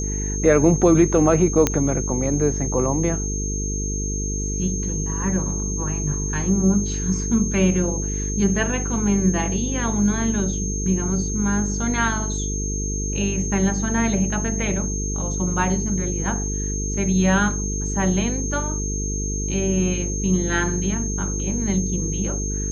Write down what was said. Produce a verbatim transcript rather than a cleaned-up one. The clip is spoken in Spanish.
¿Y algún pueblito mágico que me recomiendes en Colombia? Sí, claro. Bueno, hay muchos, pero yo te recomendaría uno de los, digamos, más sonados. Eh, está en la zona del eje cafetero, o son varios en realidad. Sería Salento, eh, Finlandia también, en el Quindío.